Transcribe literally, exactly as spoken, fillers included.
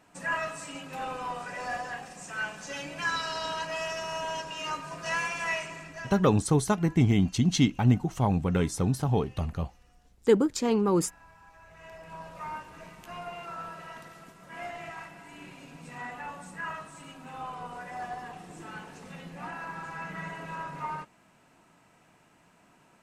San Signore, San Gennaro, mio potente. Tác động sâu sắc đến tình hình chính trị, an ninh quốc phòng và đời sống xã hội toàn cầu. Từ bức tranh màu